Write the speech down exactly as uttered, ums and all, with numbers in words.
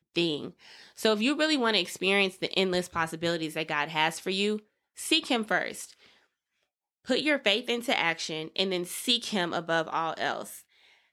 thing. So if you really want to experience the endless possibilities that God has for you, seek him first. Put your faith into action and then seek him above all else.